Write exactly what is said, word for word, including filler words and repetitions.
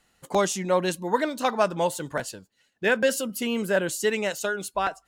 Of course, you know this, but we're going to talk about the most impressive. There have been some teams that are sitting at certain spots